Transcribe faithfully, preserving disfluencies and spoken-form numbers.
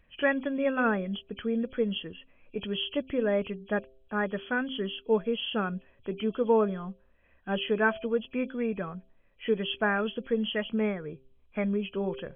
strengthen the alliance between the princes, it was stipulated that either Francis or his son, the Duke of Orleans, as should afterwards be agreed on, should espouse the Princess Mary, Henry's daughter.